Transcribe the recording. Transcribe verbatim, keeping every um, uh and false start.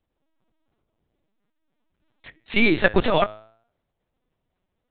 Sí, se escucha ahora.